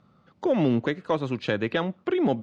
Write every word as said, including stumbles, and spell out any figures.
Comunque, che cosa succede? Che a un primo